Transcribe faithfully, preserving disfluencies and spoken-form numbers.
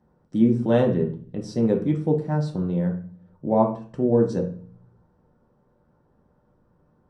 The youth landed, and seeing a beautiful castle near, walked towards it.